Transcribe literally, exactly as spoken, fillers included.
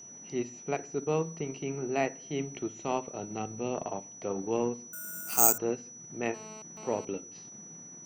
His flexible thinking led him to solve a number of the world's hardest math problems.